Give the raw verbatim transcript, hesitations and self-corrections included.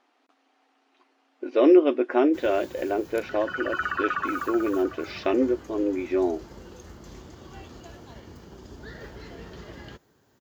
Besondere Bekanntheit erlangt der Schauplatz durch die sogenannte Schande von Gijon.